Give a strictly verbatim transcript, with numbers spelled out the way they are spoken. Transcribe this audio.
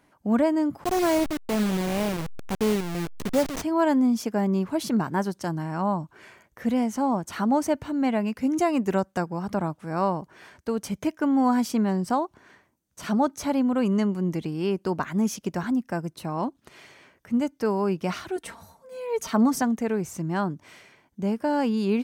올해는 코로나십구 때문에 다들 집에서 생활하는 시간이 훨씬 많아졌잖아요. 그래서 잠옷의 판매량이 굉장히 늘었다고 하더라고요. 또 재택근무 하시면서 잠옷 차림으로 있는 분들이 또 많으시기도 하니까, 그쵸? 근데 또 이게 하루 종일 잠옷 상태로 있으면 내가 이 일